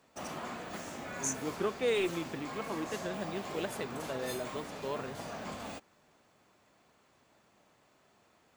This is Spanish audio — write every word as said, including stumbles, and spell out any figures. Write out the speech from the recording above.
Yo creo que mi película favorita de Señor de los Anillos fue la segunda, de las dos torres.